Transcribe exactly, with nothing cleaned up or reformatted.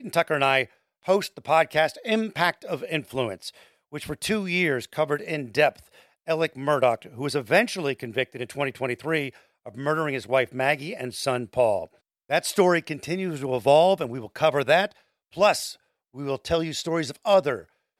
Tucker and I host the podcast Impact of Influence, which for two years covered in depth Alec Murdaugh, who was eventually convicted in twenty twenty-three of murdering his wife Maggie and son Paul. That story continues to evolve, and we will cover that. Plus, we will tell you stories of other